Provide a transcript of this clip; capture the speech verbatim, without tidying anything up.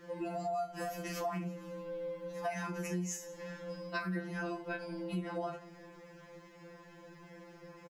That's fine. I am at least. I'm really hoping, you know what?